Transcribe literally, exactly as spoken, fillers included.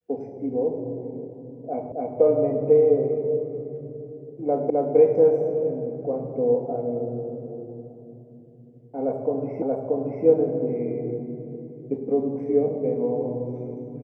positivo. Actualmente las, las brechas en cuanto al, a, las condiciones, a las condiciones de, de producción de los